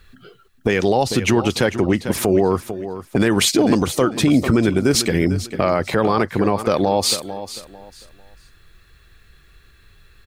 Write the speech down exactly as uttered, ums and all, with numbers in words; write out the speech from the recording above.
They had lost to Georgia Tech the week before, and they were still number thirteen coming into this game. Uh, Carolina coming off that loss.